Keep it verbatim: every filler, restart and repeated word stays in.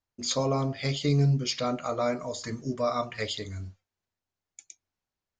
Zollern-Hechingen bestand allein aus dem Oberamt Hechingen.